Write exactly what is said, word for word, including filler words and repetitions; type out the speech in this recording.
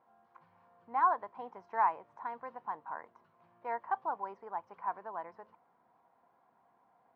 Now that the paint is dry, it's time for the fun part. There are a couple of ways we like to cover the letters with paint.